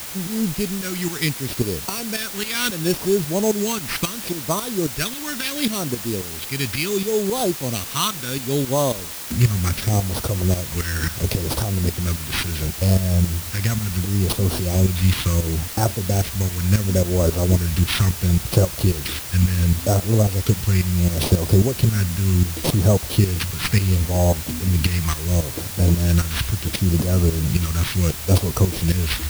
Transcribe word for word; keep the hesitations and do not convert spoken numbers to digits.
you didn't know you were interested in. I'm Matt Leon, and this is One on One, sponsored by your Delaware Valley Honda dealers. Get a deal you'll like on a Honda you'll love. You know, my time was coming up where, okay, it's time to make another decision. And I got my degree in sociology, so after basketball, whenever that was, I wanted to do something to help kids. And then I realized I couldn't play anymore. I said, okay, what can I do to help kids but stay involved in the game I love? And then I just put the two together, and, you know, that's what that's what coaching is.